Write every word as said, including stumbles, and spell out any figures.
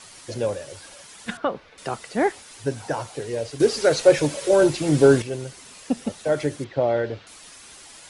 is known as. Oh, Doctor? The Doctor, yeah. So this is our special quarantine version of Star Trek Picard.